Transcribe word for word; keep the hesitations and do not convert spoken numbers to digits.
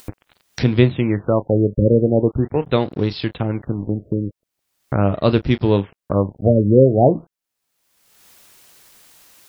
convincing yourself that you're better than other people. Don't waste your time convincing uh, other people of, of why you're right.